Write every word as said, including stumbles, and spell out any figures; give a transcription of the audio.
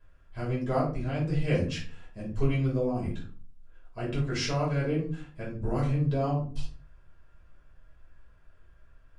Having got behind the hedge and put him in the light, I took a shot at him and brought him down